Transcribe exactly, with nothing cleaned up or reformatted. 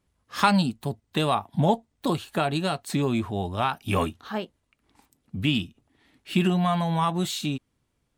歯にとってはもっと光が強い方が良い、はい、B 昼間の眩しい